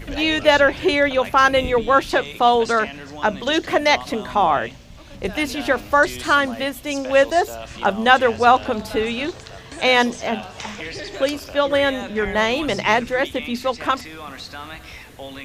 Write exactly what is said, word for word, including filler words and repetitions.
You that are here, you'll find in your worship folder a blue connection card. If this is your first time visiting with us, another welcome to you. And, and please fill in your name and address if you feel comfortable.